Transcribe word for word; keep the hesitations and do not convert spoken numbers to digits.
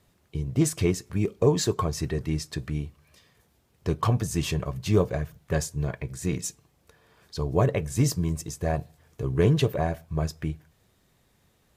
In this case, we also consider this to be the composition of g of f does not exist. So what exists means is that the range of f must be